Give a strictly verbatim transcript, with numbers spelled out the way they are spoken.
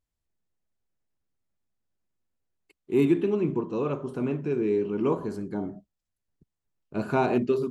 Eh, yo tengo una importadora justamente de relojes, en cambio. Ajá, entonces